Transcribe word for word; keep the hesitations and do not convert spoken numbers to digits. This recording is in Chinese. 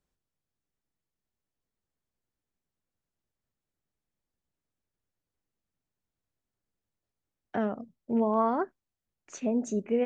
嗯，我前几个月